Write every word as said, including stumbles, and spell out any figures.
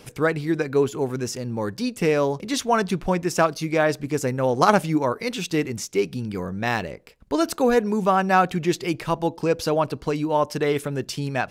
thread here that goes over this in more detail, and just wanted to point this out to you guys because I know a lot of you are interested in staking your Matic. But let's go ahead and move on now to just a couple clips I want to play you all today from the team at